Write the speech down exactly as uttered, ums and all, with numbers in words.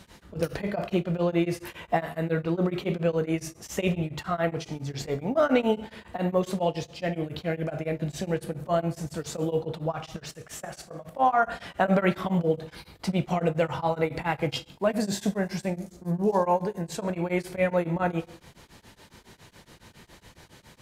with their pickup capabilities and, and their delivery capabilities, saving you time, which means you're saving money, and most of all, just genuinely caring about the end consumer. It's been fun since they're so local to watch their success from afar, and I'm very humbled to be part of their holiday package. Life is a super interesting world in so many ways, family, money.